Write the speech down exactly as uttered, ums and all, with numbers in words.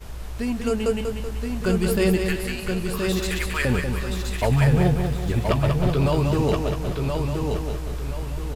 దీంట్లో కనిపిస్తాయని కనిపిస్తాయని అమ్మో ఎంత అద్భుతంగా ఉందో అద్భుతంగా ఉందో